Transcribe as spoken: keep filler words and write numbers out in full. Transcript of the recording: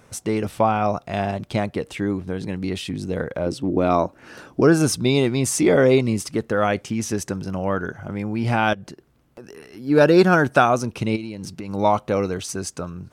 data file and can't get through, there's going to be issues there as well. What does this mean? It means C R A needs to get their I T systems in order. I mean, we had, you had eight hundred thousand Canadians being locked out of their system